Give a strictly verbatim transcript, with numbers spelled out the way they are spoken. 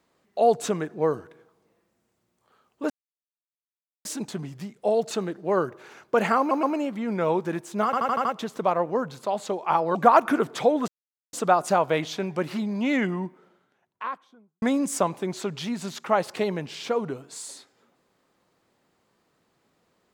ultimate word. Listen to me, the ultimate word. But how many of you know that it's not, not just about our words, it's also our... God could have told us about salvation, but he knew actions mean something, so Jesus Christ came and showed us.